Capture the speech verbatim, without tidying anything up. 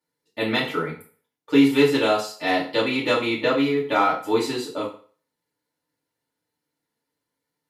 and mentoring, please visit us at w w w dot voices of